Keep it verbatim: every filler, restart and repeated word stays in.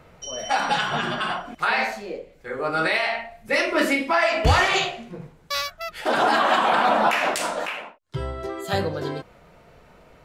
これはいということで全部失敗終わり最後まで見